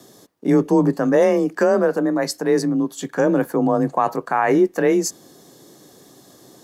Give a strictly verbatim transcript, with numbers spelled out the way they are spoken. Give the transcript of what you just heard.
YouTube também, câmera também mais treze minutos de câmera, filmando em quatro K aí, três